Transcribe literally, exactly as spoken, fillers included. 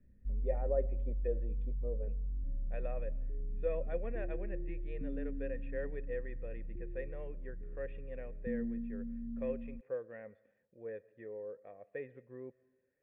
Yeah, I like to keep busy, keep moving. I love it. So I wanna I wanna dig in a little bit and share with everybody, because I know you're crushing it out there with your coaching programs, with your uh, Facebook group.